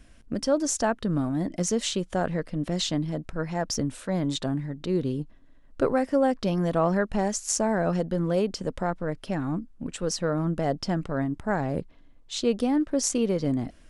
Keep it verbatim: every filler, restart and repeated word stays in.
Matilda stopped a moment, as if she thought her confession had perhaps infringed on her duty, but recollecting that all her past sorrow had been laid to the proper account, which was her own bad temper and pride, she again proceeded in it.